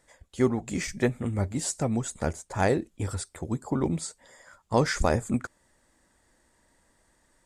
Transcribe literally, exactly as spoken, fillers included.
Theologiestudenten und Magister mussten als Teil ihres Curriculums ausschweifend